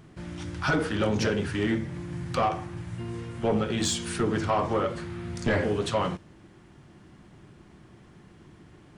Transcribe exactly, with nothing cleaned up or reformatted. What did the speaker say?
Hopefully long journey for you, but one that is filled with hard work yeah. all the time.